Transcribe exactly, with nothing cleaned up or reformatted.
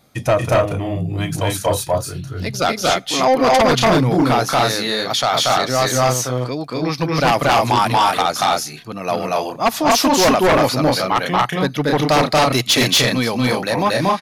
citate, nu, nu există un spațiu între... Exact, exact. Și la urmă, cea mai bună ocazie, așa, așa, serioasă, că Cluj nu prea avea mari ocazii până la urmă. A fost șutul ăla frumos al lui Remac, pentru portarta decent, nu e o problemă.